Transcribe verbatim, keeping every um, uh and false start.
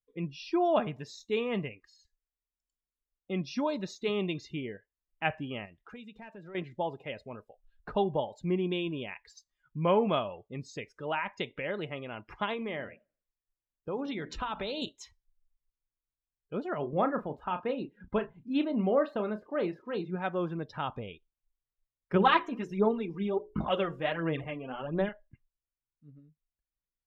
enjoy the standings. Enjoy the standings here at the end. Crazy Cats, Rangers, Balls of Chaos, wonderful. Cobalts, Mini Maniacs, Momo in six, Galactic barely hanging on, Primary. Those are your top eight. Those are a wonderful top eight. But even more so, and that's great, it's great, you have those in the top eight. Galactic is the only real other veteran hanging on in there. Mm-hmm.